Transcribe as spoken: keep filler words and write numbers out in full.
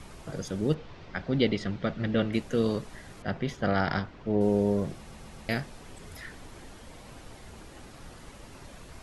tersebut, aku jadi sempat ngedown gitu. Tapi setelah aku ya